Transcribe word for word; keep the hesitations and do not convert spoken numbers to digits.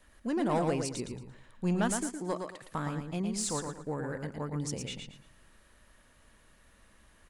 Women always do. We mustn't look to find any sort of order and organization.